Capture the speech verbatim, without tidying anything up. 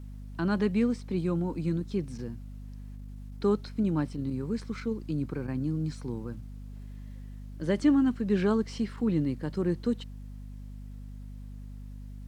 Она добилась приема у Янукидзе. Тот внимательно ее выслушал и не проронил ни слова. Затем она побежала к Сейфуллиной, которая точно